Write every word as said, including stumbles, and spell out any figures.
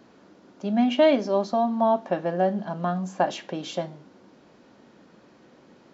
Dementia is also more prevalent among such patients